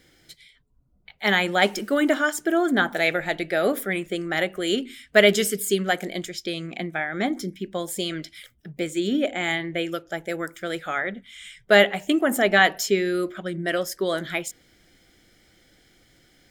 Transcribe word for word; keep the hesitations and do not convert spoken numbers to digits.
And I liked going to hospitals, not that I ever had to go for anything medically, but it just, it seemed like an interesting environment and people seemed busy and they looked like they worked really hard. But I think once I got to probably middle school and high school,